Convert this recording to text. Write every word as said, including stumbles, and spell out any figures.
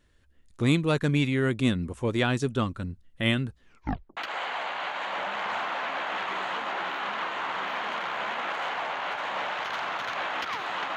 gleamed like a meteor again before the eyes of Duncan, and